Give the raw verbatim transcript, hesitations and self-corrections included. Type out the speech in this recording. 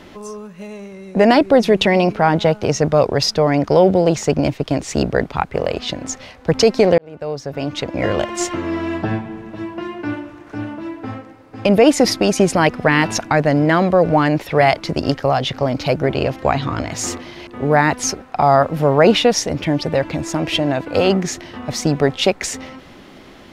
The Nightbirds Returning project is about restoring globally significant seabird populations, particularly those of ancient murrelets. Invasive species like rats are the number one threat to the ecological integrity of Guayhanes. Rats are voracious in terms of their consumption of eggs, of seabird chicks.